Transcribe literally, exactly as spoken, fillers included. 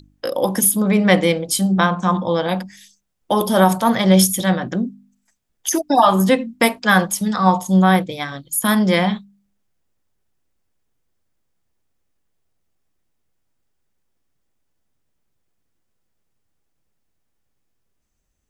O kısmı bilmediğim için ben tam olarak o taraftan eleştiremedim. Çok azıcık beklentimin altındaydı yani. Sence?